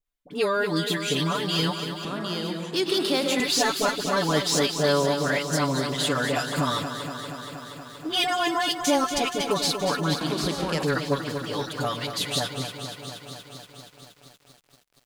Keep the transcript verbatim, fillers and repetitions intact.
Your loser, shame on you. on you. You can catch yourself up at my website, though, over at Zelmer Destroyer dot com. You know, I might tell technical support might be put together a work of the old comics or something.